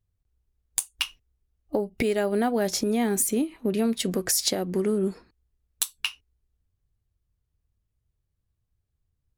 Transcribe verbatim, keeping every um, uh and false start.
Obupiira buna bwa kinyaatsi buri omu kibokisi kya bururu.